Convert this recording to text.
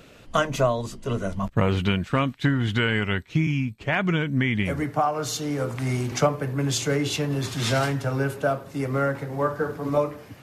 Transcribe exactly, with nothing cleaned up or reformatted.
I'm Charles de Ledesma. President Trump Tuesday at a key cabinet meeting. Every policy of the Trump administration is designed to lift up the American worker, promote